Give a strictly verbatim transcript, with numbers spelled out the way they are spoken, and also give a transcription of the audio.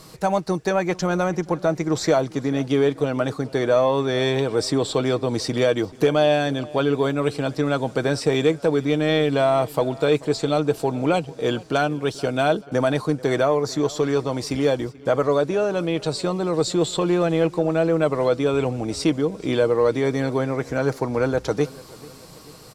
Estamos ante un tema que es tremendamente importante y crucial, que tiene que ver con el manejo integrado de residuos sólidos domiciliarios. Tema en el cual el gobierno regional tiene una competencia directa, porque tiene la facultad discrecional de formular el plan regional de manejo integrado de residuos sólidos domiciliarios. La prerrogativa de la administración de los residuos sólidos a nivel comunal es una prerrogativa de los municipios, y la prerrogativa que tiene el gobierno regional es formular la estrategia.